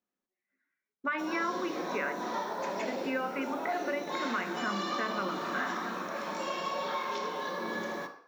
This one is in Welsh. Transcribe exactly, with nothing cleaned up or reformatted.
Mae'n iawn weithiau, dydy o ddim yn cymryd cymaint o amser fel arfer.